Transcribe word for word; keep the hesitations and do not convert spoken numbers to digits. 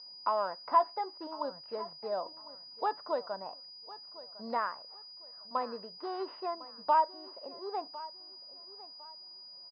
Our custom scene was just built. Let's click on it. Nice. My navigation, buttons, and even